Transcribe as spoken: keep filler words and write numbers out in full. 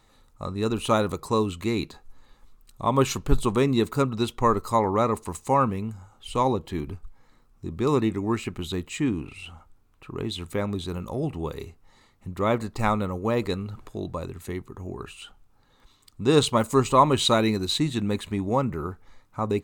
on the other side of a closed gate. Amish from Pennsylvania have come to this part of Colorado for farming, solitude, the ability to worship as they choose, to raise their families in an old way, and drive to town in a wagon pulled by their favorite horse. This, my first Amish sighting of the season, makes me wonder how they